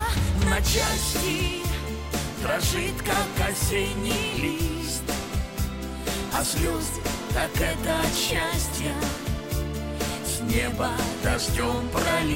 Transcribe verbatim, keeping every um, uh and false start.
на части, дрожит, как осенний лист. А слезы, так это от счастья, с неба дождем пролит.